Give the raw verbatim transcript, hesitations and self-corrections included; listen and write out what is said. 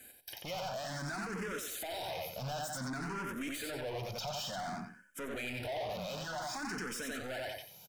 Yeah, and the number here is five, and that's the number of weeks in a row with a touchdown for Wayne Gallman. And you're one hundred percent correct.